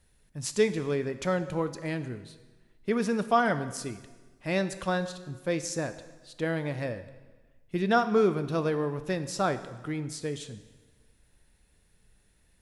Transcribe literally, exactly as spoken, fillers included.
Instinctively, they turned towards Andrews. He was in the fireman's seat, hands clenched and face set, staring ahead. He did not move until they were within sight of Green Station.